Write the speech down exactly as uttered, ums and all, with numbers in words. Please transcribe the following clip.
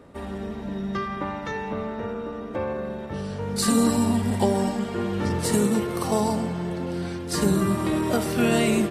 Too old, too cold, too afraid